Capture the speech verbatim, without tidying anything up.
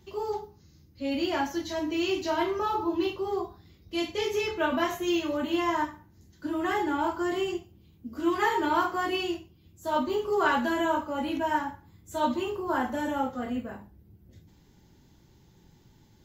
फेरी आसुछंती जन्मभूमि को केते जे प्रवासी ओडिया घृणा न करी घृणा न करी सभी को आदर करिबा सभी को आदर करिबा।